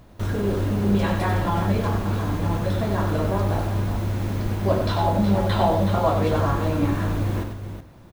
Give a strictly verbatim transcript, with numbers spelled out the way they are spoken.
คือมีอาการนอนไม่หลับนะคะนอนไม่ค่อยหลับแล้วก็แบบปวดท้องปวดท้องตลอดเวลาอะไรเงี้ยค่ะ